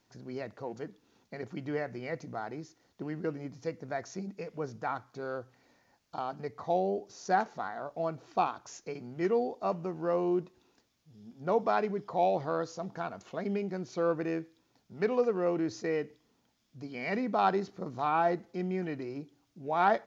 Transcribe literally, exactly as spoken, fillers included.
because we had COVID. And if we do have the antibodies, do we really need to take the vaccine? It was Doctor uh, Nicole Saphier on Fox, a middle of the road. Nobody would call her some kind of flaming conservative, middle of the road, who said the antibodies provide immunity. Why